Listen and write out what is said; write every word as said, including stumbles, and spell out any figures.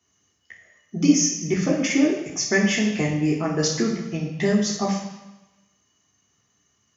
This differential expansion can be understood in terms of